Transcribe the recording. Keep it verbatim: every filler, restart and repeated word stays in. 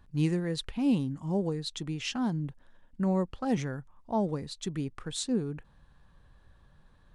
neither is pain always to be shunned, nor pleasure always to be pursued.